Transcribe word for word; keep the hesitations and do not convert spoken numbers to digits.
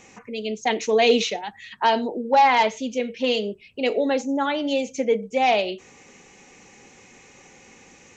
happening in Central Asia, um, where Xi Jinping, you know, almost nine years to the day,